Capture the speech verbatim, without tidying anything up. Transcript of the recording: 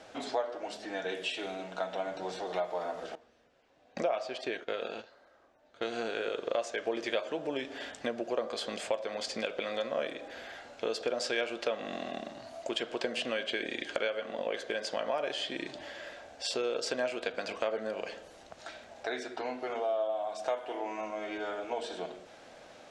Sunt foarte mulți tineri aici în cantonamentul Vâlcea la Poiana Brașov. Da, se știe că, că asta e politica clubului. Ne bucurăm că sunt foarte mulți tineri pe lângă noi. Sperăm să-i ajutăm cu ce putem și noi, cei care avem o experiență mai mare, și să, să ne ajute, pentru că avem nevoie. Trei săptămâni până la startul unui nou sezon.